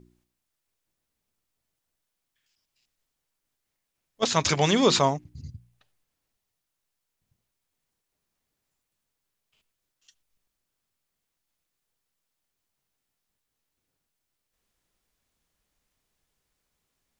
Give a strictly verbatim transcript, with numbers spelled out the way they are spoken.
Ouais, c'est un très bon niveau, ça, hein.